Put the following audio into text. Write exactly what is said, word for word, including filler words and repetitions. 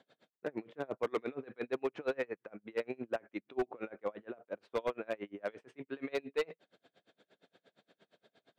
Hay mucha por lo menos depende mucho de también la actitud con la que vaya la persona y a veces simplemente